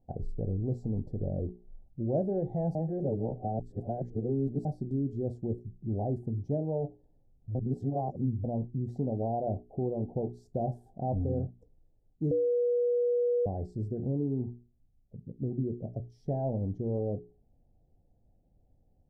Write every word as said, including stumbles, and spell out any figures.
that are listening today, whether it has to do that work if actually this has to do just with life in general. You see, you know, you've seen a lot of quote unquote stuff out mm-hmm. there. Is advice? Is there any maybe a, a challenge or a